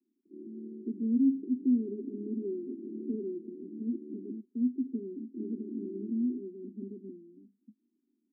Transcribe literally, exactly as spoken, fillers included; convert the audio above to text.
The greatest of theory and meteorites craters at the height of its first appearance was about ninety or one hundred miles.